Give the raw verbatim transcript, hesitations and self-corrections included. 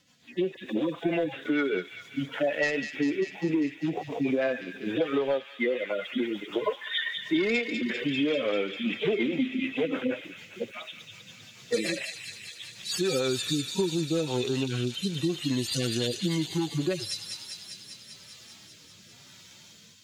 comment que Israël peut écouler tout son gaz vers l'Europe qui est à la fin de l'Europe, et il y a plusieurs questions et des questions sur euh, ce corridor énergétique, donc il ne servira uniquement que gaz.